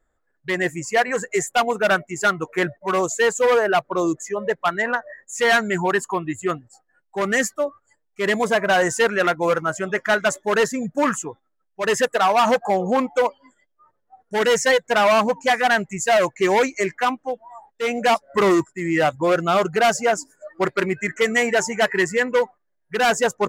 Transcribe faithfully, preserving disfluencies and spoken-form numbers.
beneficiarios estamos garantizando que el proceso de la producción de panela sea en mejores condiciones. Con esto queremos agradecerle a la Gobernación de Caldas por ese impulso, por ese trabajo conjunto, por ese trabajo que ha garantizado que hoy el campo tenga productividad. Gobernador, gracias por permitir que Neira siga creciendo, gracias por